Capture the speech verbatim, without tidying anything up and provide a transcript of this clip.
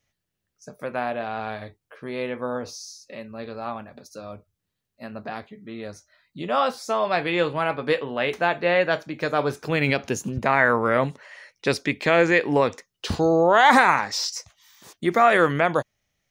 Except for that uh, Creativerse and Legos Island episode and the backyard videos. You notice some of my videos went up a bit late that day. That's because I was cleaning up this entire room. Just because it looked trashed. You probably remember